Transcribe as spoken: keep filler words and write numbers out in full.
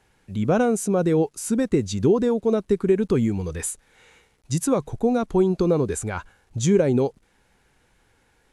リバランスまでをすべて自動で行ってくれるというものです。実はここがポイントなのですが、従来の